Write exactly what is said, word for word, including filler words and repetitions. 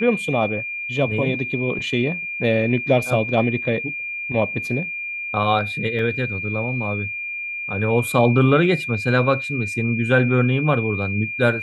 Biliyor musun abi? Neyi? Japonya'daki bu şeyi, e, nükleer Ha, saldırı Amerika bu- muhabbetini. aa şey evet evet hatırlamam mı abi? Hani o saldırıları geç. Mesela bak şimdi senin güzel bir örneğin var buradan. Nükleer